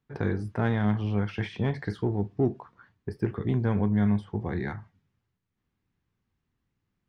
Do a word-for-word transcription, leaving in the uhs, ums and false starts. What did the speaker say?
zdania, że chrześcijańskie słowo Bóg jest tylko inną odmianą słowa ja.